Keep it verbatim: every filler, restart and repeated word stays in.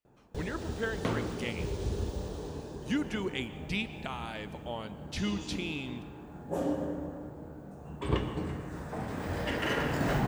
When you're preparing for a game, you do a deep dive on two teams.